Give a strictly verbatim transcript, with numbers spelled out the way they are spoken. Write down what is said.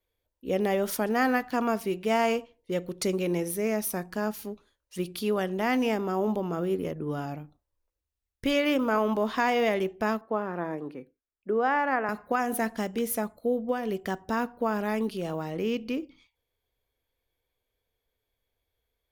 yanayofanana kama vigae vya kutengenezea sakafu vikiwa ndani ya maumbo mawili ya duara. Pili, maumbo hayo yalipakwa rangi. Duara la kwanza kabisa kubwa likapakwa rangi ya waridi.